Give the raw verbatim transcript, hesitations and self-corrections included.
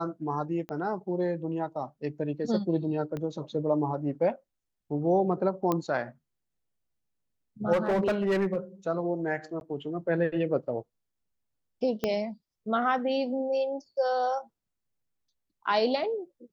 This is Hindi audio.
महाद्वीप है ना पूरे दुनिया का, एक तरीके से हम्म, पूरी दुनिया का जो सबसे बड़ा महाद्वीप है वो मतलब कौन सा है? और महाद्वीप। टोटल ये भी बत... चलो वो नेक्स्ट में पूछूंगा, पहले ये बताओ। ठीक है। महाद्वीप मीन्स आइलैंड,